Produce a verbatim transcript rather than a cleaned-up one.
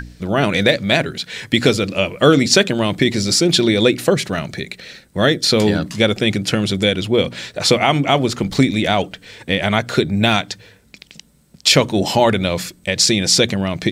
the round, and that matters because an early second round pick is essentially a late first round pick, right? So yeah. you got to think in terms of that as well. So I'm, I was completely out, and I could not chuckle hard enough at seeing a second round pick